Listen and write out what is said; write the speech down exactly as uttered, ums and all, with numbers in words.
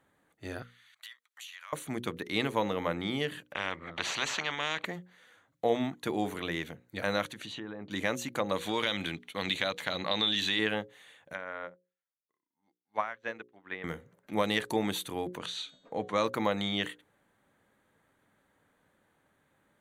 Ja. Die giraf moet op de een of andere manier uh, beslissingen maken om te overleven. Ja. En artificiële intelligentie kan dat voor hem doen, want die gaat gaan analyseren uh, waar zijn de problemen, wanneer komen stropers, op welke manier